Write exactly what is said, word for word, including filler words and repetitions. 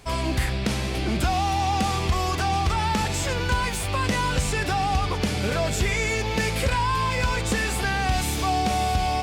Dom budować, najwspanialszy dom, rodzinny kraj, ojczyznę swą.